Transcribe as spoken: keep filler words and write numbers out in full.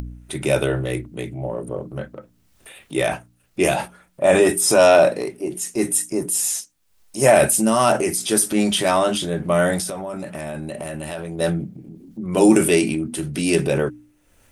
together and make make more of a yeah, yeah. And it's uh it's it's it's yeah, it's not it's just being challenged and admiring someone and and having them motivate you to be a better.